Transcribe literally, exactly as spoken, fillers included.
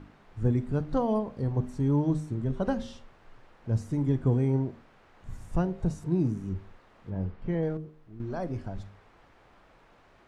ולקראתו הם הוציאו סינגל חדש. לסינגל קוראים פנטסניז, להרכב אולי ניחשת.